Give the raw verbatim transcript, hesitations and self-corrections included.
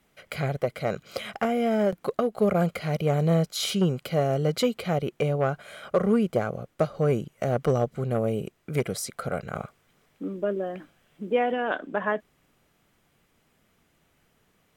کار دەکەن. ئایا ئەو گۆڕانکاریانە چین کە لە جێی کاری ئێوە ڕووی داوە بەهۆی بڵاوبوونەوەی ڤیرۆسی کۆرۆناوە؟ بەڵێ دیارە بەهات